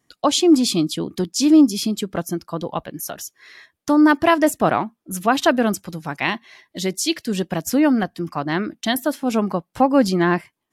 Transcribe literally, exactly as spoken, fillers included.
osiemdziesiąt do dziewięćdziesięciu procent kodu open source. To naprawdę sporo, zwłaszcza biorąc pod uwagę, że ci, którzy pracują nad tym kodem, często tworzą go po godzinach,